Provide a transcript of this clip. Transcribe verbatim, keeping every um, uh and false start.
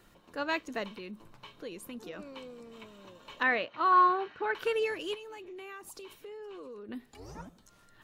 Go back to bed, dude. Please, thank you. Alright. Oh, poor kitty, you're eating like nasty food.